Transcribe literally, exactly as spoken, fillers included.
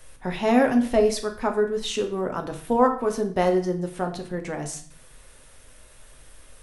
Her hair and face were covered with sugar, and a fork was embedded in the front of her dress.